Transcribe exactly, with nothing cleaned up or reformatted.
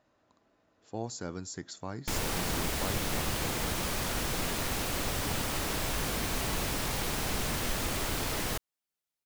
four seven six five seven zero five one.